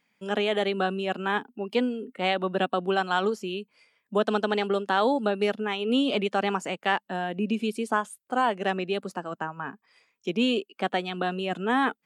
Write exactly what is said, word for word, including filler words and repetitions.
denger ya dari Mbak Mirna, mungkin kayak beberapa bulan lalu sih. Buat teman-teman yang belum tahu, Mbak Mirna ini editornya Mas Eka uh, di divisi Sastra Gramedia Pustaka Utama. Jadi katanya Mbak Mirna,